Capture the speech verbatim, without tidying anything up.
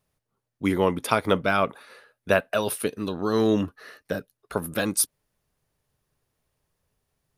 We are going to be talking about that elephant in the room that prevents